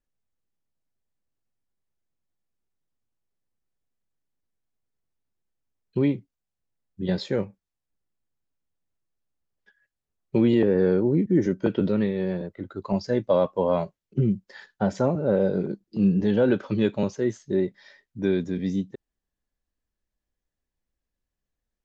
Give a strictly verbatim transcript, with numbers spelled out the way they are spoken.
Oui, bien sûr. Oui, euh, oui, oui, je peux te donner euh, quelques conseils par rapport à, à ça. Euh, déjà, le premier conseil, c'est de, de visiter